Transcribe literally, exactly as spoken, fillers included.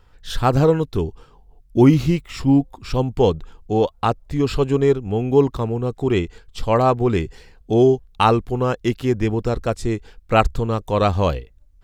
সাধারণত ঐহিক সুখ সম্পদ ও আত্মীয়স্বজনের মঙ্গল কামনা করে ছড়া বলে ও আলপনা এঁকে দেবতার কাছে প্রার্থনা করা হয়